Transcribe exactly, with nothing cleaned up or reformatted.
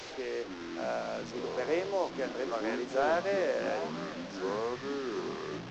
che uh, svilupperemo, che andremo a realizzare.